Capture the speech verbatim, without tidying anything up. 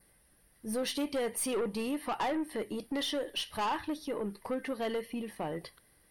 So steht der C O D vor allem für ethnische, sprachliche und kulturelle Vielfalt.